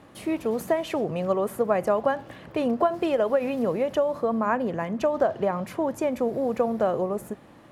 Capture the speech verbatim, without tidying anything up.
驱逐三十五名俄罗斯外交官，并关闭了位于纽约州和马里兰州的两处建筑物中的俄罗斯。